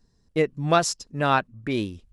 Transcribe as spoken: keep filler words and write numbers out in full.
It must not be.